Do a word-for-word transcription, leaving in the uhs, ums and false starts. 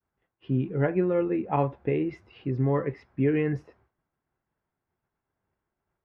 He regularly outpaced his more experienced